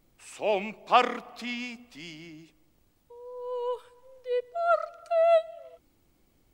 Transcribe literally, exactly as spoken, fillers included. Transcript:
Son partiti.